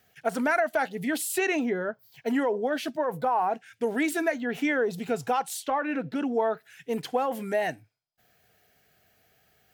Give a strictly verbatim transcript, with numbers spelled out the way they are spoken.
As a matter of fact, if you're sitting here and you're a worshiper of God, the reason that you're here is because God started a good work in twelve men.